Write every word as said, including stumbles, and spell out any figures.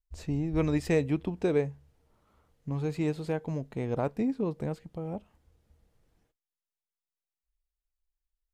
Sí, bueno, dice YouTube T V. No sé si eso sea como que gratis o tengas que pagar.